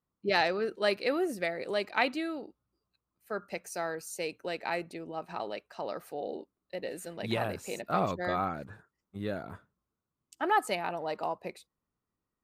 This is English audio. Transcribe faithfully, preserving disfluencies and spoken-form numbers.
Yeah, it was like, it was very like, I do for Pixar's sake, like, I do love how, like, colorful it is and, like, how they Yes. paint a Oh picture. god. Yeah. I'm not saying I don't like all Pix